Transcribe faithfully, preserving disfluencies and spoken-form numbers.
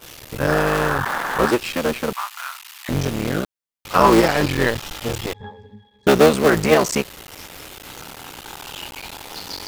Uh, was it shit? I should have bought that. Engineer? Oh yeah, engineer. Okay. So those were D L C